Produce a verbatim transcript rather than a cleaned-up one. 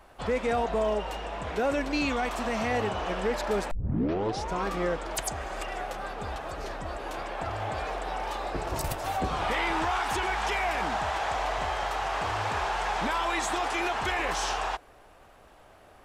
Big elbow, another knee right to the head, and, and Rich goes, it's time here. He rocks him again. Now he's looking to finish.